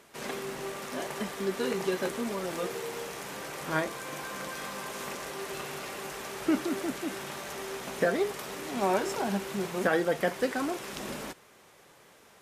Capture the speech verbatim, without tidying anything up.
Le tas, il gosse un peu moins là-bas. Ouais. T'arrives? Ouais, ça arrive. T'arrives à capter quand même?